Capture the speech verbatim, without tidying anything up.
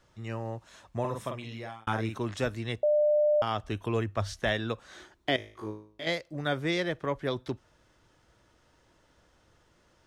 monofamiliari col giardinetto, i colori pastello. Ecco, è una vera e propria utopia.